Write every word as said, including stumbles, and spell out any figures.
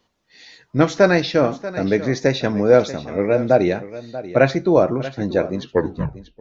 No obstant això, també existeixen models de menor grandària per a situar-los en jardins públics.